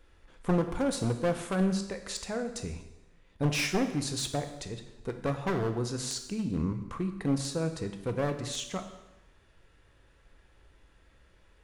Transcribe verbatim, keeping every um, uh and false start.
from a person of their friend's dexterity, and shrewdly suspected that the whole was a scheme preconcerted for their destruction.